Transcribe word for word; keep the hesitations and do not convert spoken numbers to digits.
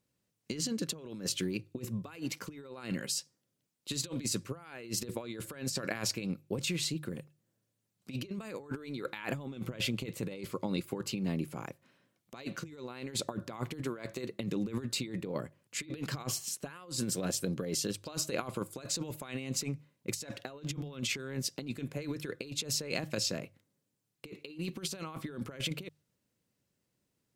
isn't a total mystery with Bite clear aligners. Just don't be surprised if all your friends start asking, what's your secret? Begin by ordering your at-home impression kit today for only fourteen ninety-five. Bite clear aligners are doctor-directed and delivered to your door. Treatment costs thousands less than braces, plus they offer flexible financing, accept eligible insurance, and you can pay with your H S A F S A. Get eighty percent off your impression kit